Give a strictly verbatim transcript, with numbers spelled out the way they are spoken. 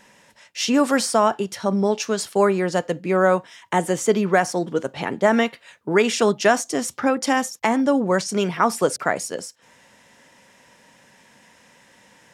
She oversaw a tumultuous four years at the Bureau as the city wrestled with a pandemic, racial justice protests, and the worsening houseless crisis.